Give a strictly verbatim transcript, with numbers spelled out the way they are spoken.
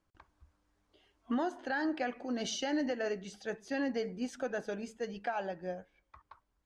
Mostra anche alcune scene della registrazione del disco da solista di Gallagher.